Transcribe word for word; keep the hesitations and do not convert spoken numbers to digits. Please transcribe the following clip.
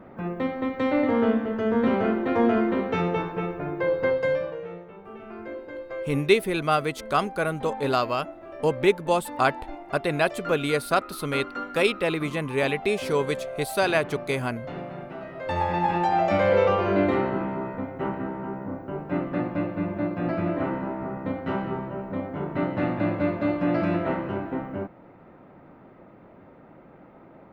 ਹਿੰਦੀ ਫਿਲਮਾਂ ਵਿੱਚ ਕੰਮ ਕਰਨ ਤੋਂ ਇਲਾਵਾ ਉਹ ਬਿੱਗ ਬੌਸ ਅੱਠ ਅਤੇ ਨੱਚ ਬੱਲੀਏ ਸੱਤ ਸਮੇਤ ਕਈ ਟੈਲੀਵਿਜ਼ਨ ਰਿਐਲਿਟੀ ਸ਼ੋਅ ਵਿੱਚ ਹਿੱਸਾ ਲੈ ਚੁੱਕੇ ਹਨ।